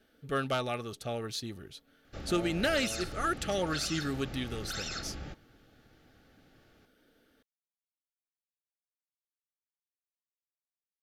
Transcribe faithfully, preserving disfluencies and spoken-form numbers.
burned by a lot of those tall receivers. So it'd be nice if our tall receiver would do those things.